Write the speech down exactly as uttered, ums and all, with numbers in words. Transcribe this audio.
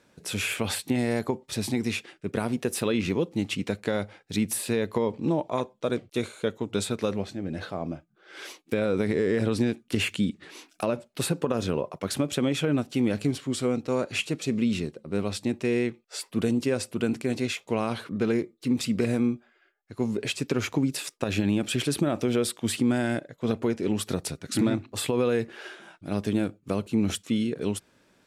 Což vlastně je jako přesně, když vyprávíte celý život něčí, tak říct si jako, no a tady těch jako deset let vlastně vynecháme. To je, tak je hrozně těžký, ale to se podařilo. A pak jsme přemýšleli nad tím, jakým způsobem to ještě přiblížit, aby vlastně ty studenti a studentky na těch školách byli tím příběhem jako ještě trošku víc vtažený a přišli jsme na to, že zkusíme jako zapojit ilustrace. Tak jsme mm. oslovili relativně velké množství ilustrací.